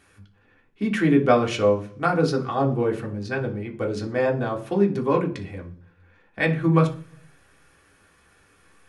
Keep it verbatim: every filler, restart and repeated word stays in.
He treated Balashov not as an envoy from his enemy, but as a man now fully devoted to him, and who must